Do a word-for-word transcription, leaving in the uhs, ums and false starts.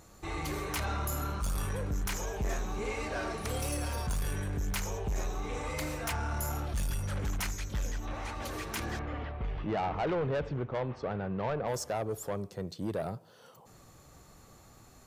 Ja, hallo und herzlich willkommen zu einer neuen Ausgabe von Kennt Jeder.